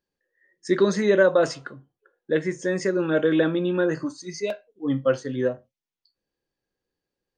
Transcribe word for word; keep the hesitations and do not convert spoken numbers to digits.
Se considera básico la existencia de una regla mínima de justicia o imparcialidad.